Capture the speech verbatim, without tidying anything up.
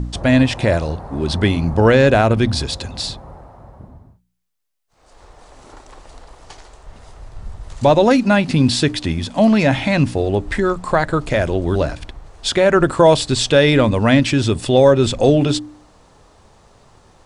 Spanish cattle was being bred out of existence. By the late nineteen sixties, only a handful of pure cracker cattle were left, scattered across the state on the ranches of Florida's oldest